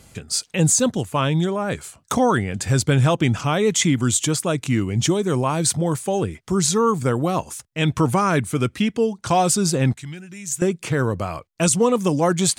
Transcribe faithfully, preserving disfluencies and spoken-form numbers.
and simplifying your life. Corient has been helping high achievers just like you enjoy their lives more fully, preserve their wealth, and provide for the people, causes, and communities they care about. As one of the largest